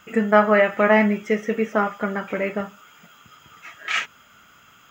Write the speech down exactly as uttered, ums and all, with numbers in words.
गंदा होया पड़ा है, नीचे से भी साफ करना पड़ेगा।